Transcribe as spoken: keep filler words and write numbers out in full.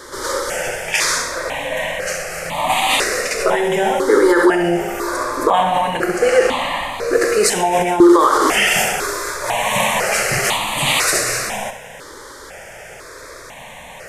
Fine job. Here we have one bottom one to complete it with a piece of molding on the bottom.